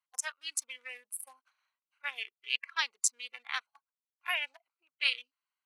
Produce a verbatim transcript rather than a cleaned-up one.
I don't mean to be rude, sir. Pray be kinder to me than ever. Pray let me be.